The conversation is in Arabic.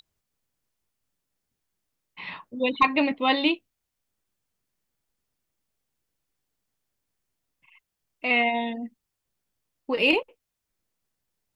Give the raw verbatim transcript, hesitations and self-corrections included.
والحاج متولي. آه. وايه؟